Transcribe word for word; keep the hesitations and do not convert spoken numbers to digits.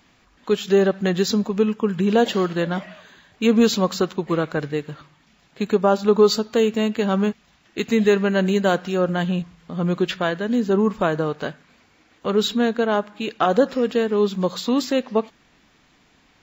कुछ देर अपने जिस्म को बिल्कुल ढीला छोड़ देना, ये भी उस मकसद को पूरा कर देगा। क्योंकि बाज लोग हो सकता है ये कहें कि हमें इतनी देर में ना नींद आती है और ना ही हमें कुछ फायदा नहीं, जरूर फायदा होता है। और उसमें अगर आपकी आदत हो जाए रोज मखसूस एक वक्त